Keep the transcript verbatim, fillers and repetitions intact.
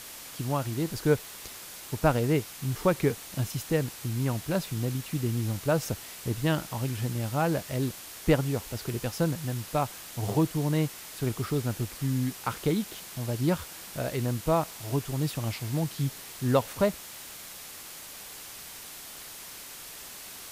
qui vont arriver, parce que faut pas rêver. Une fois qu'un système est mis en place, une habitude est mise en place, eh bien, en règle générale, elle perdure, parce que les personnes n'aiment pas retourner sur quelque chose d'un peu plus archaïque, on va dire, euh, et n'aiment pas retourner sur un changement qui leur ferait